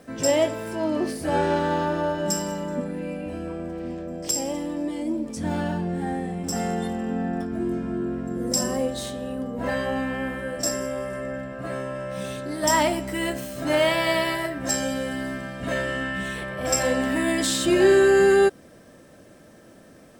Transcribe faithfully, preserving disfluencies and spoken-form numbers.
Dreadful sorry, Clementine, like she was, like a fairy, and her shoes.